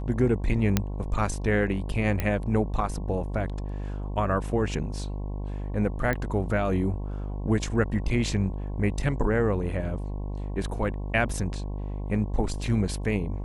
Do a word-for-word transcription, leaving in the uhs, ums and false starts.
the good opinion of posterity can have no possible effect on our fortunes, and the practical value which reputation may temporarily have is quite absent in posthumous fame.